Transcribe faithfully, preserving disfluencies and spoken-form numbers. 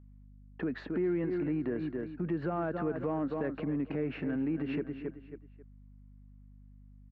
to experienced leaders who desire to advance their communication and leadership